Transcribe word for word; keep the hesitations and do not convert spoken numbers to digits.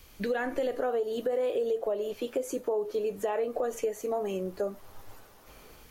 Durante le prove libere e le qualifiche si può utilizzare in qualsiasi momento.